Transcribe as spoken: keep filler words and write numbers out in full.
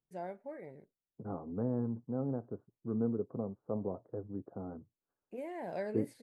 are important. Oh man, now I'm gonna have to remember to put on sunblock every time. Yeah, or at It, least